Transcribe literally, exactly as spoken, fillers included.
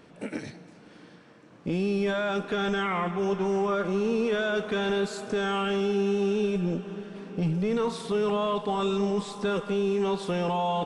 إياك نعبد وإياك نستعين اهدنا الصراط المستقيم صراط